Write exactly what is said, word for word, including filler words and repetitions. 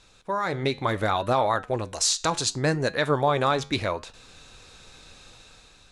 For I make my vow thou art one of the stoutest men that ever mine eyes beheld.